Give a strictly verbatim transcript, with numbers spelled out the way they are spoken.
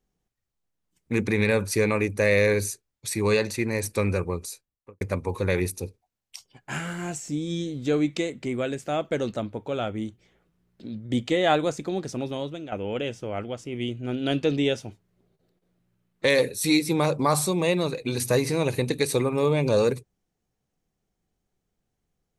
Mi primera opción ahorita es, si voy al cine, es Thunderbolts, porque tampoco la he visto. Ah, sí, yo vi que, que igual estaba, pero tampoco la vi. Vi que algo así como que son los nuevos Vengadores o algo así vi. No, no entendí eso. Eh, sí, sí, más, más o menos. Le está diciendo a la gente que son los nuevos Vengadores,